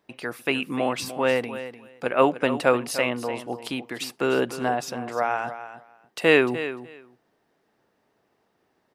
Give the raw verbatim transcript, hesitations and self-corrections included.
make your feet more sweaty, but open-toed sandals will keep your spuds nice and dry. Two,